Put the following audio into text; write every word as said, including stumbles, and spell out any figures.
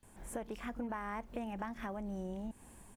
สวัสดีค่ะคุณบาสเป็นยังไงบ้างคะวันนี้